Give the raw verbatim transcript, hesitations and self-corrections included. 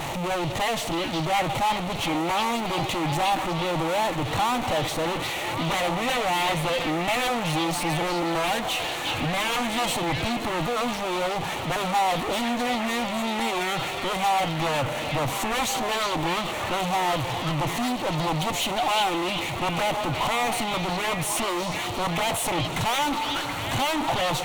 the Old Testament, you've got to kind of get your mind into exactly where they're at, the context of it. You've got to realize that Moses is on the march. Moses and the people of Israel, they have in their rearview mirror, they have the, the forced labor, they have the defeat of the Egyptian army, they've got the crossing of the Red Sea, they've got some con- conquest